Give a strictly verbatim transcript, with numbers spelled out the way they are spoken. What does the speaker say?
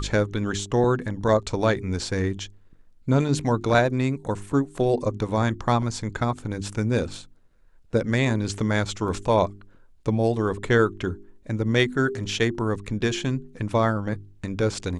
have been restored and brought to light in this age, none is more gladdening or fruitful of divine promise and confidence than this, that man is the master of thought, the molder of character, and the maker and shaper of condition, environment, and destiny.